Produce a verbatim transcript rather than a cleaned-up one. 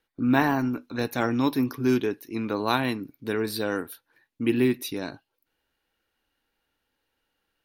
Men that are not included in the line the reserve, militia.